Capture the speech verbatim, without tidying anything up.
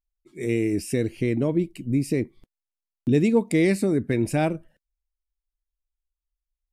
eh, Sergenovic dice, le digo que eso de pensar